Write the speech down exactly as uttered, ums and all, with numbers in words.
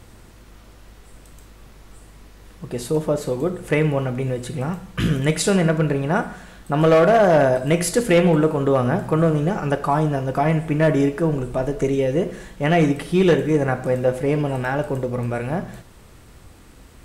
Okay, so far so good. frame one அப்படினு வெச்சுக்கலாம். Next வந்து என்ன பண்றீங்கன்னா நம்மளோட நெக்ஸ்ட் ஃப்ரேம் உள்ள கொண்டு வாங்க. கொண்டு வந்தீங்கன்னா அந்த காயின் அந்த காயின் பின்னாடி இருக்கு, உங்களுக்கு பார்த்தா தெரியாது. ஏன்னா இது கீழ இருக்கு. இத நான் இப்ப இந்த ஃப்ரேமை நான் மேலே கொண்டு போறேன் பாருங்க.